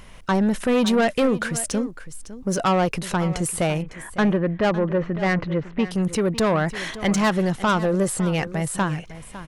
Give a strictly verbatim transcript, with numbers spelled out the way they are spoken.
"I am afraid you are ill, Crystal," was all I could find to say, under the double disadvantage of speaking through a door and having a father listening at my side.